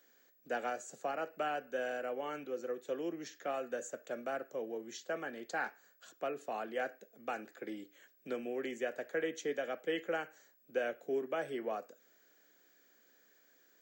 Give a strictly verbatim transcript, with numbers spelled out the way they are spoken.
دغه سفارت به د روان دوه زره څلور ویشت کال د سپټمبر په اووه ویشتمه نیټه خپل فعالیت بند کړي. نوموړي زیاته کړې چې دغه پریکړه د کوربه هیواد